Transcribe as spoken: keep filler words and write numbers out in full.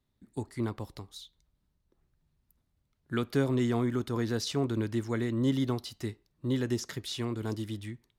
aucune importance. L'auteur n'ayant eu l'autorisation de ne dévoiler ni l'identité, ni la description de l'individu